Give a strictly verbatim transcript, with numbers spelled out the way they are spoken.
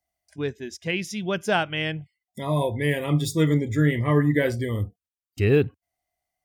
with us. Casey, what's up, man? Oh, man, I'm just living the dream. How are you guys doing? Good.